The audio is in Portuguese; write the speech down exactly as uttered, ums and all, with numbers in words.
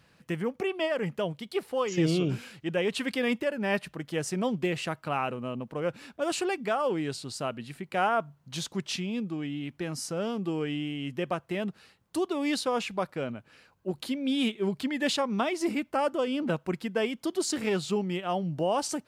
Teve um primeiro, então, o que que foi Sim. isso? E daí eu tive que ir na internet, porque assim, não deixa claro no, no programa. Mas eu acho legal isso, sabe? De ficar discutindo e pensando e debatendo. Tudo isso eu acho bacana. O que, me, o que me deixa mais irritado ainda, porque daí tudo se resume a um bosta